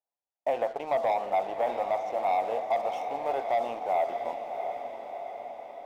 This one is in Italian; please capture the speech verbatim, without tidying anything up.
È la prima donna a livello nazionale ad assumere tale incarico.